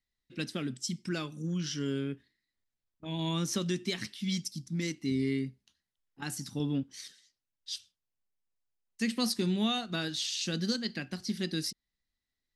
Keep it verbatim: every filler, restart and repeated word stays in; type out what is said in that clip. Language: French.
plateforme, le petit plat rouge euh, en sorte de terre cuite qui te mettent et ah c'est trop bon. Je... Tu sais que je pense que moi, bah je suis à deux doigts de mettre la tartiflette aussi.